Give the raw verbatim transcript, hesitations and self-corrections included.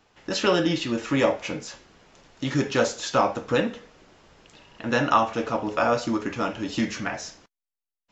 This really leaves you with three options. You could just start the print, and then after a couple of hours you would return to a huge mess.